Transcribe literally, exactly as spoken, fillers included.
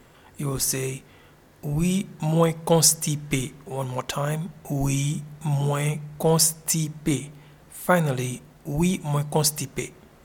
You will say oui moins constipé. One more time. Oui moins constipé. Finally, oui moins constipé.